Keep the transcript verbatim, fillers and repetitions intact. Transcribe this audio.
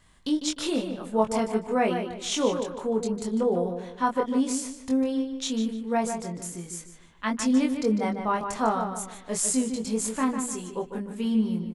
Each king of whatever grade should, according to law, have at least three chief residences, and he lived in them by turns as suited his fancy or convenience.